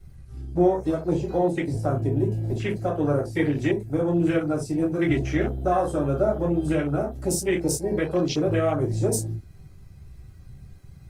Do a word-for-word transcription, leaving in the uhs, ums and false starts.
Bu yaklaşık on sekiz santimlik çift kat olarak serilecek ve bunun üzerinden silindiri geçiyor. Daha sonra da bunun üzerine kısmi kısmi beton işine devam edeceğiz.